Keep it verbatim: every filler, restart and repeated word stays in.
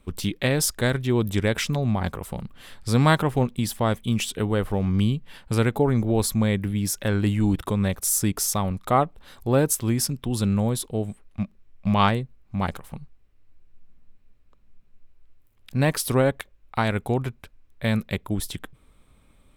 T S Cardio Directional Microphone. The microphone is five inches away from me. The recording was made with a Lewitt Connect six sound card. Let's listen to the noise of my microphone. Next track, I recorded an acoustic